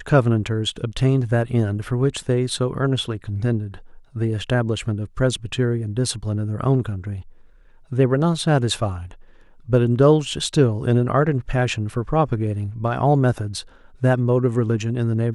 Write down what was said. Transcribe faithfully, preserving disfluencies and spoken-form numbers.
Covenanters obtained that end for which they so earnestly contended, the establishment of Presbyterian discipline in their own country. They were not satisfied, but indulged still in an ardent passion for propagating, by all methods, that mode of religion in the neighborhood.